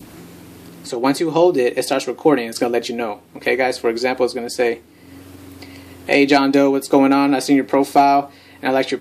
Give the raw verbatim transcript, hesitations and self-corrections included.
So once you hold it, it starts recording. It's going to let you know. Okay, guys? For example, it's going to say, hey, John Doe, what's going on? I seen your profile, and I liked your